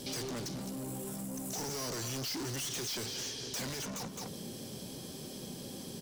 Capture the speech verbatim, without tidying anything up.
Tekmedim. Kurgara, yinçi, ögüz keçi, temir kapkap.